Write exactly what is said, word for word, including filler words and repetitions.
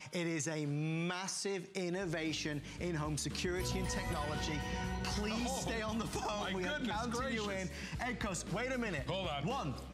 It is a massive innovation in home security and technology. Please oh, stay on the phone. We are counting you in. Edcos, wait a minute. Hold on. One.